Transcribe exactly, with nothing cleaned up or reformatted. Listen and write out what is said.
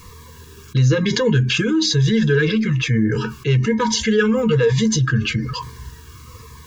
Les habitants de Pieusse vivent de l'agriculture, et plus particulièrement de la viticulture.